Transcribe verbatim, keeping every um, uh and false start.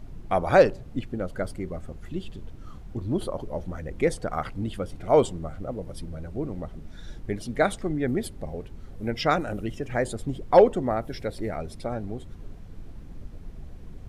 Aber halt, ich bin als Gastgeber verpflichtet und muss auch auf meine Gäste achten. Nicht, was sie draußen machen, aber was sie in meiner Wohnung machen. Wenn jetzt ein Gast von mir Mist baut und einen Schaden anrichtet, heißt das nicht automatisch, dass er alles zahlen muss.